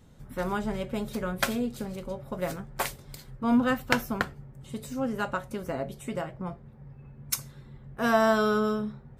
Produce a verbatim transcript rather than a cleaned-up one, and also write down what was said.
Enfin, moi, j'en ai plein qui l'ont fait et qui ont des gros problèmes. Hein. Bon, bref, passons. Je fais toujours des apartés, vous avez l'habitude avec moi. Euh,